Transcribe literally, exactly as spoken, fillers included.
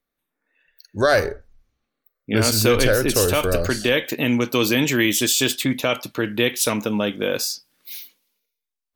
Right. You know, so it's, it's tough to predict. And with those injuries, it's just too tough to predict something like this.